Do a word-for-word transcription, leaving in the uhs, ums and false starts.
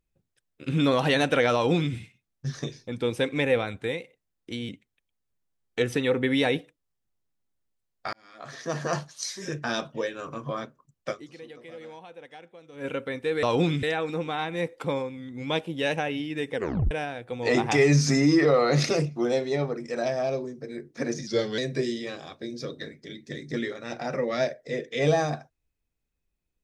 no nos hayan atragado aún. Entonces me levanté y el señor vivía ahí Ah, ah, bueno, no joda, y tanto creyó susto que nos para. íbamos a atracar cuando de repente ve aún ve a unos manes con un maquillaje ahí de carrera, como, Es ajá. que sí, fue miedo porque era Halloween pre- precisamente y ah, pensó que, que, que, que le iban a, a robar él, él a,